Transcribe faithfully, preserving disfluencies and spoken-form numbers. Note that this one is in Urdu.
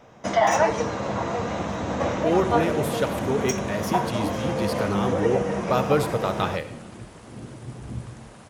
کورٹ نے اس شخص کو ایک ایسی چیز دی جس کا نام وہ پیپرز بتاتا ہے۔